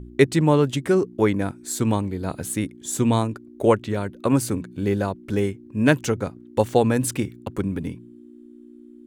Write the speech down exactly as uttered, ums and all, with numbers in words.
ꯏꯇꯤꯃꯣꯂꯣꯖꯤꯀꯦꯜ ꯑꯣꯏꯅ ꯁꯨꯃꯥꯡ ꯂꯤꯂꯥ ꯑꯁꯤ ꯁꯨꯃꯥꯡ, ꯀꯣꯔꯠꯌꯥꯔꯗ ꯑꯃꯁꯨꯡ ꯂꯤꯂꯥ ꯄ꯭ꯂꯦ ꯅꯠꯇ꯭ꯔꯒ ꯄꯔꯐꯣꯃꯦꯟꯁꯀꯤ ꯑꯄꯨꯟꯕꯅꯤ꯫